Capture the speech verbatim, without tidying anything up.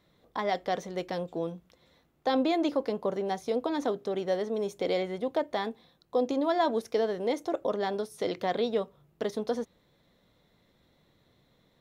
a la cárcel de Cancún. También dijo que en coordinación con las autoridades ministeriales de Yucatán, continúa la búsqueda de Néstor Orlando Cel Carrillo, presunto asesino.